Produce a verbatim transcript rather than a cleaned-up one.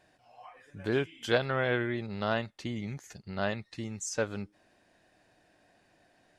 Built January nineteenth, nineteen seventy.